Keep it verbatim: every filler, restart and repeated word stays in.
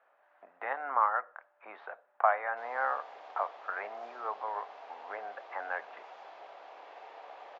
Denmark is a pioneer of renewable wind energy.